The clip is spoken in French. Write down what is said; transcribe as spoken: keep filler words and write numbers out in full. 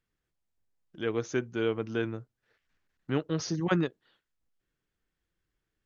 les recettes de la Madeleine. Mais on, on s'éloigne.